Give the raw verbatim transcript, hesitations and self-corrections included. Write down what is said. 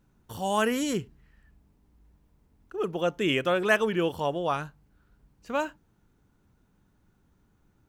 คอดิก็เหมือนปกติตอนแรกๆก็วิดีโอคอลปะวะใช่ปะ